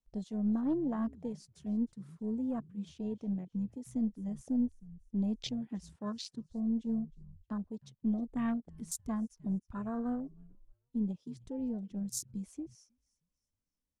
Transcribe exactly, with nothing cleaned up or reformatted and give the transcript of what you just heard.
Does your mind lack the strength to fully appreciate the magnificent lessons nature has forced upon you, and which no doubt stands unparalleled in the history of your species?